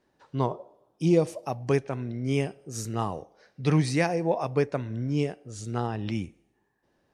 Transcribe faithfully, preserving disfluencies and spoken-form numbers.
Но Иов об этом не знал. Друзья его об этом не знали.